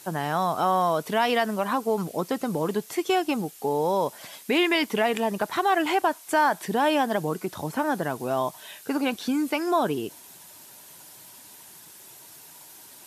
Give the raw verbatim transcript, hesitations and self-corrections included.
잖아요. 어, 드라이라는 걸 하고 어떨 땐 머리도 특이하게 묶고 매일매일 드라이를 하니까 파마를 해봤자 드라이 하느라 머릿결이 더 상하더라고요. 그래서 그냥 긴 생머리